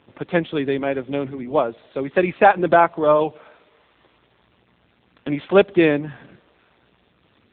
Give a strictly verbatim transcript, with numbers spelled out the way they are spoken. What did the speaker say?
potentially they might have known who he was. So he said he sat in the back row, and he slipped in,